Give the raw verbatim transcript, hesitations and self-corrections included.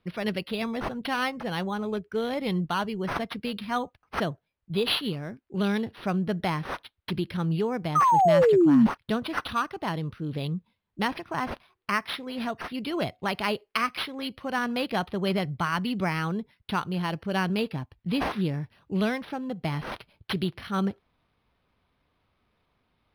in front of a camera sometimes, and I want to look good, and Bobby was such a big help. So this year, learn from the best to become your best with Masterclass. Don't just talk about improving. Masterclass actually helps you do it. Like I actually put on makeup the way that Bobby Brown taught me how to put on makeup. This year, learn from the best to become